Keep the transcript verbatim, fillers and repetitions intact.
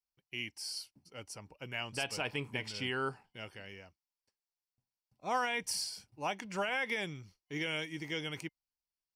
eight at some point announced. That's I think next the, year. Okay, yeah. All right, Like a Dragon. Are you gonna you think you're gonna keep